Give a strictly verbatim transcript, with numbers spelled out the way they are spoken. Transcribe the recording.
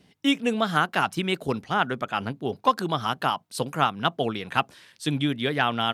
อีกหนึ่งมหากาพย์ที่ไม่ควรพลาดโดยประการทั้งปวงก็คือมหากาพย์สงครามนโปเลียนครับซึ่งยืดเยื้อยาวนาน